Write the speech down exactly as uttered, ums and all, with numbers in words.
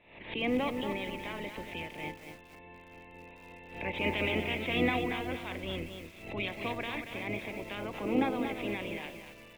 siendo inevitable su cierre. Recientemente se ha inaugurado el jardín, cuyas obras se han ejecutado con una doble finalidad: